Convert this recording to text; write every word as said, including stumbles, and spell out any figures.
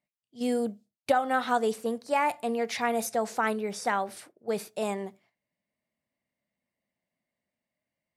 you don't know how they think yet, and you're trying to still find yourself within